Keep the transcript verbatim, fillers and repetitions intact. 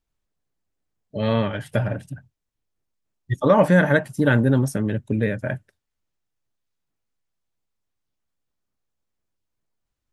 اه عرفتها عرفتها. بيطلعوا فيها رحلات كتير عندنا مثلا من الكلية فعلا.